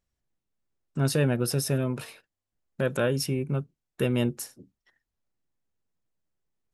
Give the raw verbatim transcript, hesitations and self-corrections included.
No sé, me gusta ser hombre, ¿verdad? Y sí, no te miento.